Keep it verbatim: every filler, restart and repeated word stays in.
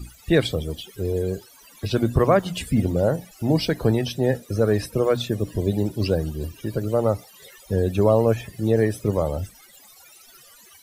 Pierwsza rzecz. Żeby prowadzić firmę, muszę koniecznie zarejestrować się w odpowiednim urzędzie, czyli tak zwana działalność nierejestrowana.